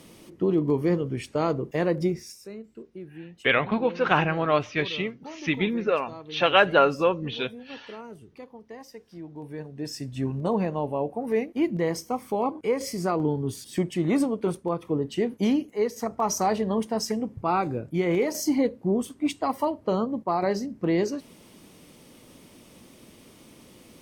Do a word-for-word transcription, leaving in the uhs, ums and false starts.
برام که گفته قهرمان آسیا شیم سیبیل میذارم. چقدر جذاب میشه. E desta forma, esses alunos se utilizam do transporte coletivo e essa passagem não está sendo paga. E é esse recurso que está faltando para as empresas.